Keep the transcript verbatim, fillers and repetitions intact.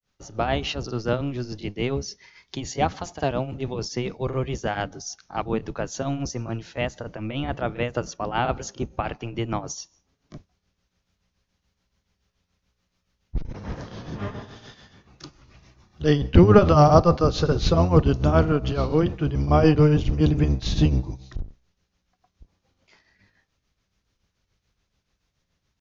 as baixas dos anjos de Deus, que se afastarão de você horrorizados. A boa educação se manifesta também através das palavras que partem de nós. Leitura da ata da sessão ordinária, dia oito de maio de dois mil e vinte e cinco.